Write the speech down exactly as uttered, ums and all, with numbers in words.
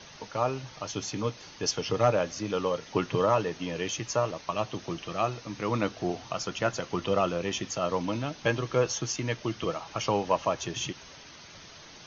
Local a susținut desfășurarea zilelor culturale din Reșița la Palatul Cultural împreună cu Asociația Culturală Reșița Română pentru că susține cultura. Așa o va face și